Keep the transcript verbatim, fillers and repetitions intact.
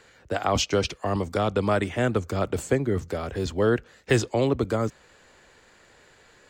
the outstretched arm of God, the mighty hand of God, the finger of God, his word, his only begotten